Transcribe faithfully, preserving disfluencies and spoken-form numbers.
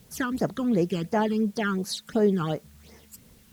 三十公里嘅 Darling Downs 區內。